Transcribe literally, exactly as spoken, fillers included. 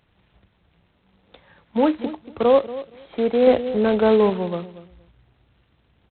Мультик про сиреноголового.